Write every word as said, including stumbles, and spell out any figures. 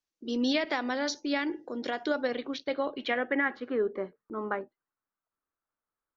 Bi mila eta hamazazpian kontratua berrikusteko itxaropena atxiki dute, nonbait.